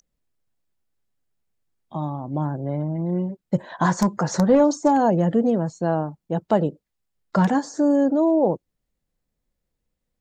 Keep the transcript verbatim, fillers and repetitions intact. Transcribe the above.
ああ、まあね。で、あ、そっか、それをさ、やるにはさ、やっぱり、ガラスの